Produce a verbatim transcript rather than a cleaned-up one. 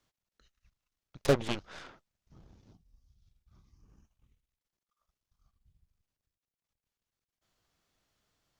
Tabii canım.